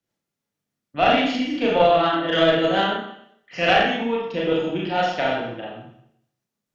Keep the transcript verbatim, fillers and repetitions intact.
ولی چیزی که واقعا ارائه دادم خردی بود که به خوبی کسب کرده بودم.